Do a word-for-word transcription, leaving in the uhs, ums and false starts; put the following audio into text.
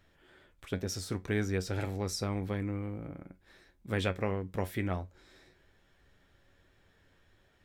Portanto, essa surpresa e essa revelação vem, no, vem já para o, para o final.